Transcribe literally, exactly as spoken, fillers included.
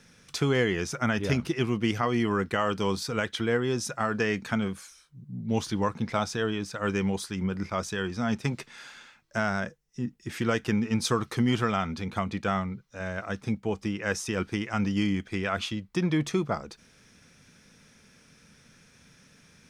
Two areas, and I yeah. think it would be how you regard those electoral areas. Are they kind of mostly working class areas? Are they mostly middle class areas? And I think, uh, if you like, in, in sort of commuter land in County Down, uh, I think both the S D L P and the U U P actually didn't do too bad.